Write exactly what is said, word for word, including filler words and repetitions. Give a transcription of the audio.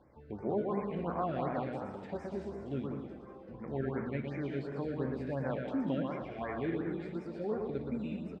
The Warwick M R I got some tested fluid. In order to make sure this color didn't stand out too much, I later used this color for the beads